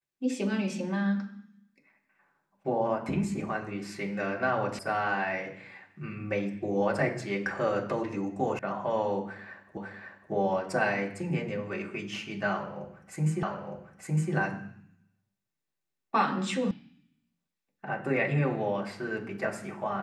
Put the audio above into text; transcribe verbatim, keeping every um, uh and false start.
你喜欢旅行吗？我挺喜欢旅行的。那我在嗯美国、在捷克都留过，然后我我在今年年尾会去到新西新西兰哇，你去过啊，对呀，因为我是比较喜欢